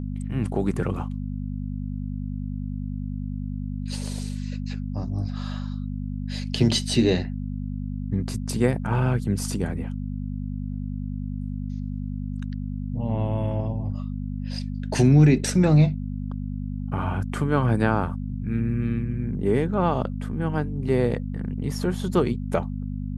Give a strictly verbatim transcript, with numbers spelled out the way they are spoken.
음, 고기 들어가. 잠깐만. 김치찌개. 김치찌개? 아, 김치찌개 아니야. 어, 국물이 투명해? 아, 투명하냐? 음, 얘가 투명한 게 음, 있을 수도 있다.